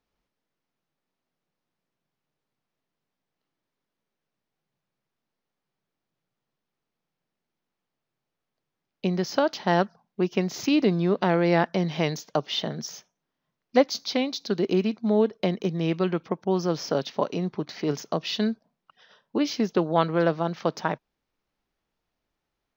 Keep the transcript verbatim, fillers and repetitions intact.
In the Search Help, we can see the new area Enhanced options. Let's change to the Edit mode and enable the Proposal Search for Input Fields option, which is the one relevant for type.